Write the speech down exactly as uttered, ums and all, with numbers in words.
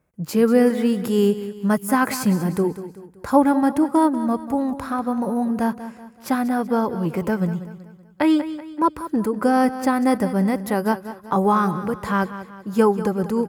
ꯖꯨꯋꯦꯜꯔꯤꯒꯤ ꯃꯆꯥꯛꯁꯤꯡ ꯑꯗꯨ ꯊꯧꯔꯝ ꯑꯗꯨꯒ ꯃꯄꯨꯡ ꯐꯥꯕ ꯃꯑꯣꯡꯗ ꯆꯥꯟꯅꯕ ꯑꯣꯏꯒꯗꯕꯅꯤ꯫ ꯑꯩ ꯃꯐꯝꯗꯨꯒ ꯆꯥꯟꯅꯗꯕ ꯅꯠꯇ꯭ꯔꯒ ꯑꯋꯥꯡꯕ ꯊꯥꯛ ꯌꯧꯗꯕꯗꯨ